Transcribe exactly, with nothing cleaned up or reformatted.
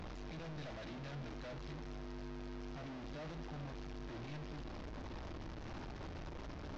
eran de la Marina Mercante, habilitados como tenientes